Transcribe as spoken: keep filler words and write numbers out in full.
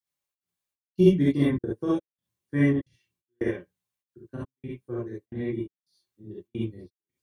He became the first Finnish player to compete for the Canadiens in the team history.